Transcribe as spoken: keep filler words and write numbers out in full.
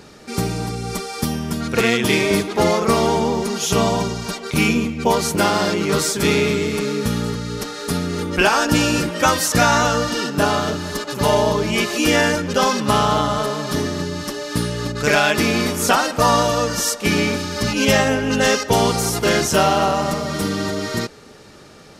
Prelepo rožo, ki poznajo svet, planika v skalah tvojih je doma. Kraljica gorskih je lepot steza.